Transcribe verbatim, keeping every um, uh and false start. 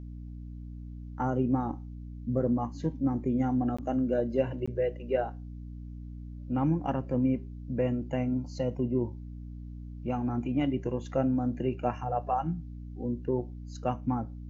Arima bermaksud nantinya menekan gajah di B tiga. Namun Artemi benteng C tujuh yang nantinya diteruskan Menteri K delapan untuk skakmat.